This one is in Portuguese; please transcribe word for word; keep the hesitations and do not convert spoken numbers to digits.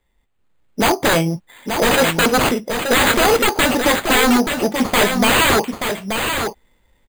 Não tem. Outras coisas assim. A única coisa que eu como, o que faz mal, o que faz mal,